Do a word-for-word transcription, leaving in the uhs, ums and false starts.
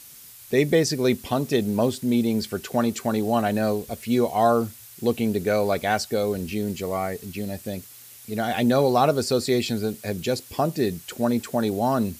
they basically punted most meetings for twenty twenty-one. I know a few are looking to go, like ASCO in June, July, June, I think. You know, I know a lot of associations that have just punted twenty twenty-one